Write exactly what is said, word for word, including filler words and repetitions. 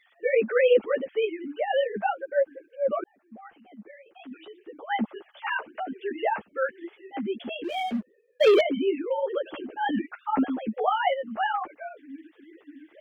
Very grave were the satyrs gathered about the birth of Urbonax, mourning and very anxious. The glances cast on Sir Jasper as he came in, late as usual, looking uncommonly blithe as well.